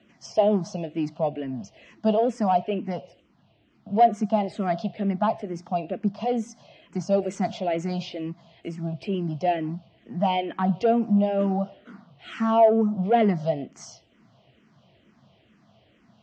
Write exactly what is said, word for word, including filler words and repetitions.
solve some of these problems. But also I think that, once again, sorry, I keep coming back to this point, but because this over-sexualization is routinely done, then I don't know how relevant